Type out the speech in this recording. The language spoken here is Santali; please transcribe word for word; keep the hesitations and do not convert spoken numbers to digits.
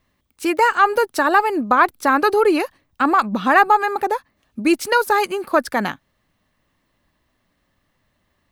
ᱪᱮᱫᱟᱜ ᱟᱢ ᱫᱚ ᱪᱟᱞᱟᱣᱮᱱ ᱵᱟᱨ ᱪᱟᱸᱫᱳ ᱫᱷᱩᱨᱤᱭᱟᱹ ᱟᱢᱟᱜ ᱵᱷᱟᱲᱟ ᱵᱟᱢ ᱮᱢ ᱟᱠᱟᱫᱟ ? ᱵᱤᱪᱷᱱᱟᱹᱣ ᱥᱟᱹᱦᱤᱫ ᱤᱧ ᱠᱷᱚᱡ ᱠᱟᱱᱟ !